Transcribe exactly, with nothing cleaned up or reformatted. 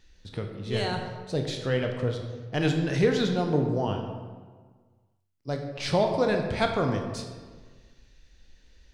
cookies. Yeah. yeah. It's like straight up crystal. And his, here's his number one. Like chocolate and peppermint.